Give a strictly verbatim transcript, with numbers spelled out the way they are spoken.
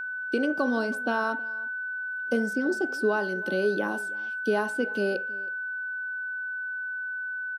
tienen como esta tensión sexual entre ellas que hace que